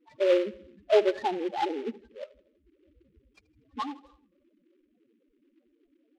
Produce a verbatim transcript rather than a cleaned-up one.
is overcome these enemies.